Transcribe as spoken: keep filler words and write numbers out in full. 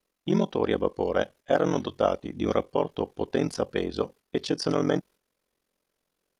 I motori a vapore erano dotati di un rapporto potenza-peso eccezionalmente